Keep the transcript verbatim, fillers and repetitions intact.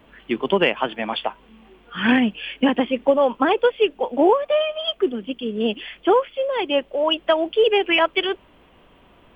いうことで始めました。はい、で私、この毎年ゴールデンウィークの時期に調布市内でこういった大きいイベントやってる